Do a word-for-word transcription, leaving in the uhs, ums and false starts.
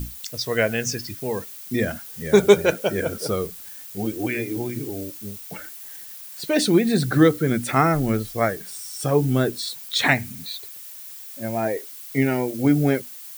That's why I got an N sixty-four. Yeah, yeah, yeah, yeah. So we, we, we, we, especially we just grew up in a time where it's like so much changed. And like, you know, we went